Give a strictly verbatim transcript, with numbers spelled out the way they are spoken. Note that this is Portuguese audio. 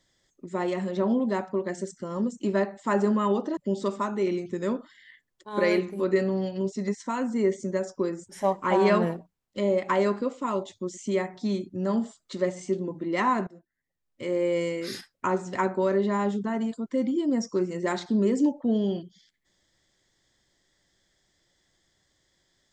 vai arranjar um lugar pra colocar essas camas e vai fazer uma outra com o sofá dele, entendeu? Pra Ah, ele poder entendi. não, não se desfazer, assim, das coisas. O Aí sofá, é o, né? é, aí é o que eu falo, tipo, se aqui não tivesse sido mobiliado, é, as- agora já ajudaria que eu teria minhas coisinhas. Eu acho que mesmo com